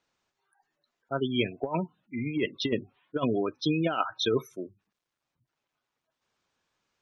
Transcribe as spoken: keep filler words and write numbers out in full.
他的眼光与眼见让我惊讶折服。